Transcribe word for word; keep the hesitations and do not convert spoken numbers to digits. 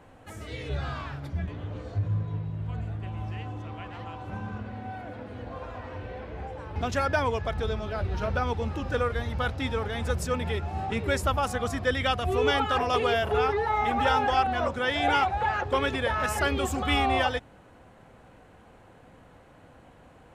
Non ce l'abbiamo col Partito Democratico, ce l'abbiamo con tutti i partiti, le organizzazioni che in questa fase così delicata fomentano la guerra, inviando armi all'Ucraina, come dire, essendo supini alle